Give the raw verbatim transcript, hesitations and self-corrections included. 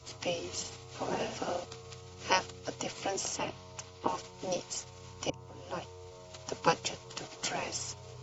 space, however, have a different set of needs. They would like the budget to dress